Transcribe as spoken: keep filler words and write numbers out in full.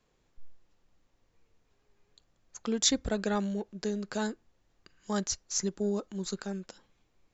включи программу днк мать слепого музыканта